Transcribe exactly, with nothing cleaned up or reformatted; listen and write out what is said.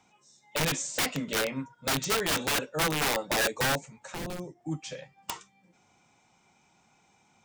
In its second game, Nigeria led early on by a goal from Kalu Uche.